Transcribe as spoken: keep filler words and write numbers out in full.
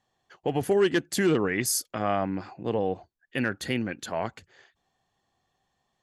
Well, before we get to the race, um, little entertainment talk.